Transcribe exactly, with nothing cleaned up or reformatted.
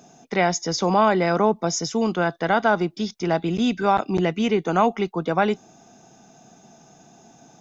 Eritreast ja Somaalia Euroopasse suundujate rada viib tihti läbi Liibüa, mille piirid on auklikud ja valitsevad